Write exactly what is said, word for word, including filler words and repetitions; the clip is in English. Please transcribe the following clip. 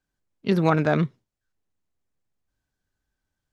is one of them.